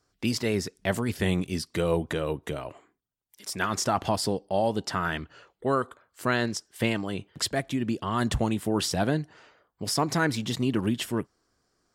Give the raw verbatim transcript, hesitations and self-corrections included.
These days, everything is go, go, go. It's nonstop hustle all the time. Work, friends, family expect you to be on twenty-four seven. Well, sometimes you just need to reach for